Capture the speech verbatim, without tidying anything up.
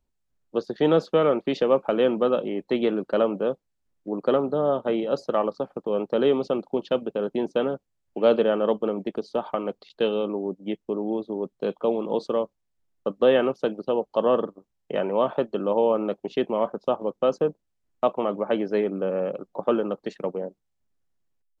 بس في ناس فعلا، في شباب حاليا بدأ يتجه للكلام ده، والكلام ده هيأثر على صحته. انت ليه مثلا تكون شاب ثلاثين سنة وقادر، يعني ربنا مديك الصحة انك تشتغل وتجيب فلوس وتكون أسرة، فتضيع نفسك بسبب قرار يعني واحد، اللي هو انك مشيت مع واحد صاحبك فاسد اقنعك بحاجة زي ال- الكحول انك تشربه يعني.